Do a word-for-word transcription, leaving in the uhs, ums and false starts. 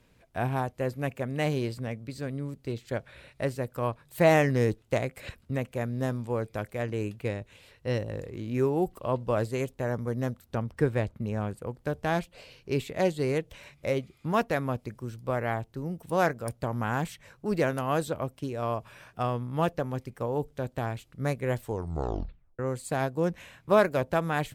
Hát ez nekem nehéznek bizonyult, és a, ezek a felnőttek nekem nem voltak elég e, e, jók, abban az értelemben, hogy nem tudtam követni az oktatást, és ezért egy matematikus barátunk, Varga Tamás, ugyanaz, aki a, a matematika oktatást megreformálta Magyarországon, Varga Tamás